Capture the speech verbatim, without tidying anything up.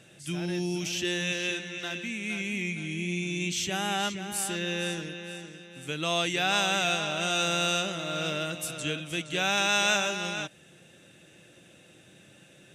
دوش نبی شمس ولایت جلوه گر